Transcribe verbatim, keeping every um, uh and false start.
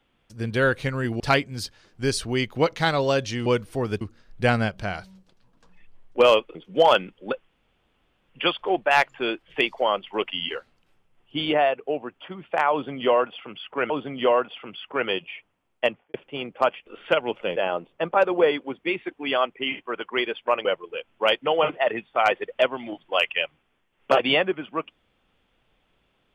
Then Derrick Henry Titans this week. What kind of led you would for the down that path? Well, one, just go back to Saquon's rookie year. He had over two thousand yards from scrimmage, yards from scrimmage, and fifteen touched several things downs. And by the way, was basically on pace for the greatest running who ever lived. Right? No one at his size had ever moved like him. By the end of his rookie